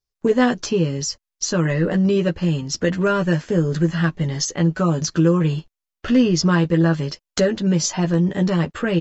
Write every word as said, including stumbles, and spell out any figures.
without tears, sorrow and neither pains but rather filled with happiness and God's glory. Please my beloved, don't miss heaven, and I pray